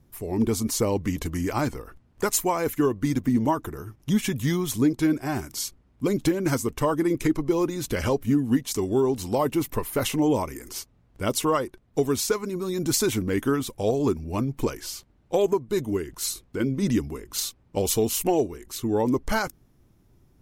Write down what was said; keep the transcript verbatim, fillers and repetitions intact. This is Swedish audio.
Forum doesn't sell B two B either. That's why if you're a B two B marketer, you should use LinkedIn ads. LinkedIn has the targeting capabilities to help you reach the world's largest professional audience. That's right. Over seventy million decision makers all in one place. All the big wigs, then medium wigs, also small wigs who are on the path.